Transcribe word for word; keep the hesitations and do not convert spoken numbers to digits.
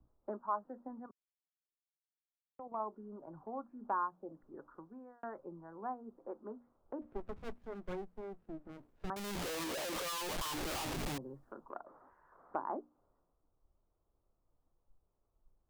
Imposter syndrome well-being and holds you back into your career, in your life. It makes it difficult to embrace your achievements, finding ways to go after opportunities for growth. But